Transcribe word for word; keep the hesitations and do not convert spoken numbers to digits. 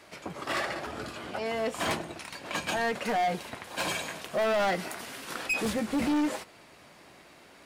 Yes. Okay. Alright. You good piggies?